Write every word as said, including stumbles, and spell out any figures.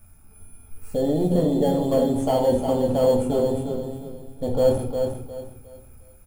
شنیدی که میگن اومدیم سواد کنیم تمام شد؟ نگاه